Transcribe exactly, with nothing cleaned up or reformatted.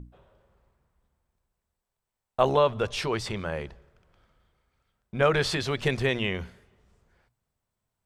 I love the choice he made. Notice as we continue,